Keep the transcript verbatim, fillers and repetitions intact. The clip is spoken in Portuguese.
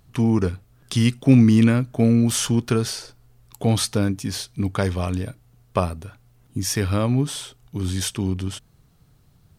cultura, que culmina com os sutras constantes no Kaivalya Pada. Encerramos os estudos